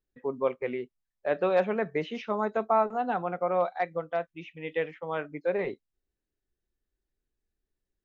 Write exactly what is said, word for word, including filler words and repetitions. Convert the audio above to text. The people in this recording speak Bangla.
ফুটবল খেলি। অ্যা তো আসলে বেশি সময় তো পাওয়া যায় না। মনে করো এক ঘন্টা ত্রিশ মিনিটের সময়ের ভিতরেই